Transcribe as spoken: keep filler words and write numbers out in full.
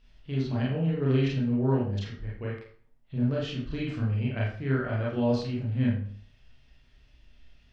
He is my only relation in the world, Mister Pickwick, and unless you plead for me, I fear I have lost even him."